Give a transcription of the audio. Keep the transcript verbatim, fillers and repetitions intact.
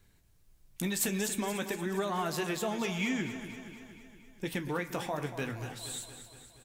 And it's in this moment that we realize it is only you that can break the heart of bitterness.